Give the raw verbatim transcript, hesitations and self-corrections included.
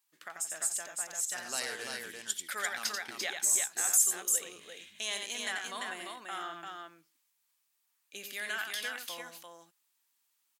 process step by step. Layered, layered energy. Correct, correct. Yes, yes, absolutely. absolutely. And in, in that, that moment, moment um, if you're if not you're careful, not careful